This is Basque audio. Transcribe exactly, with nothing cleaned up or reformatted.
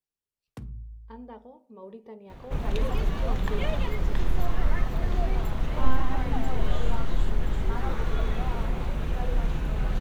Han dago Mauritaniako kaleratutako handia.